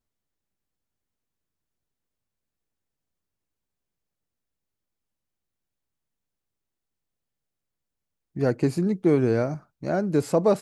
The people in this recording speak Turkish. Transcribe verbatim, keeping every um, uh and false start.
Ya kesinlikle öyle ya. Yani de sabah